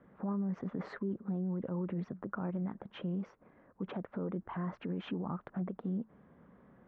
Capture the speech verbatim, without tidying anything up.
formless as the sweet languid odors of the garden at the Chase, which had floated past her as she walked by the gate.